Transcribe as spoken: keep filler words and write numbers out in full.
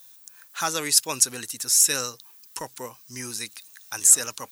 has a responsibility to sell proper music and yeah. sell a proper